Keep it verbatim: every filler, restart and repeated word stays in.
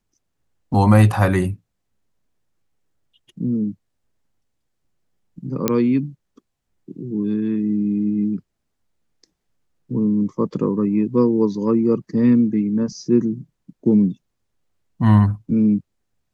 هو ميت حاليا. مم. ده قريب و... ومن فترة قريبة وهو صغير كان بيمثل كوميدي. مم. مم.